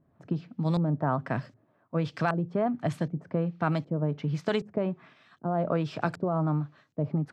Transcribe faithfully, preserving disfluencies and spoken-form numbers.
monumentálkach. O ich kvalite estetickej, pamäťovej či historickej, ale aj o ich aktuálnom technickom